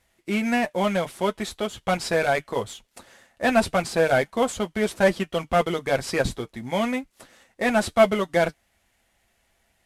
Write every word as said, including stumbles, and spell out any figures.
είναι ο νεοφώτιστος Πανσεραϊκός. Ένας Πανσεραϊκός ο οποίος θα έχει τον Πάμπλο Γκαρσία στο τιμόνι, ένας Πάμπλο Γκαρσία